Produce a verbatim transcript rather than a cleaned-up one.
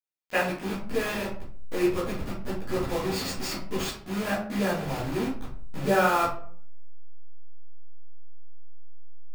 καλύπτεται υποτίθεται να κυκλοφορήσει στις είκοσι μία Ιανουαρίου για